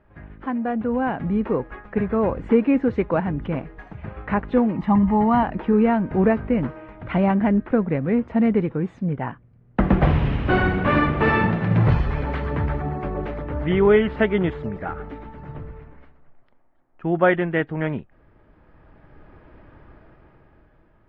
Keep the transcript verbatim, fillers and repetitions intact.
한반도와 미국 그리고 세계 소식과 함께 각종 정보와 교양, 오락 등 다양한 프로그램을 전해드리고 있습니다. 브이오에이 세계뉴스입니다. 조 바이든 대통령이